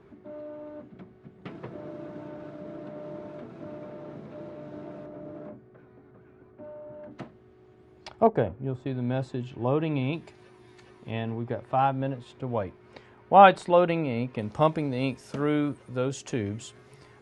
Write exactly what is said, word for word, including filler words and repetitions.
Okay, you'll see the message loading ink, and we've got five minutes to wait. While it's loading ink and pumping the ink through those tubes,